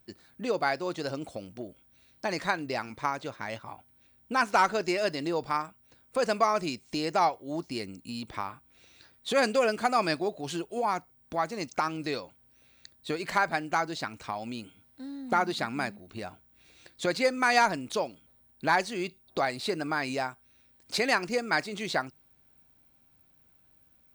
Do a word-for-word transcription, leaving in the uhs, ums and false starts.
六百多觉得很恐怖，但你看 百分之二 就还好。纳斯达克跌 二点六， 费城半导体跌到 五点一， 所以很多人看到美国股市哇，把这里当掉，所以一开盘大家都想逃命，嗯，大家都想卖股票，所以今天卖压很重，来自于短线的卖压。前两天买进去想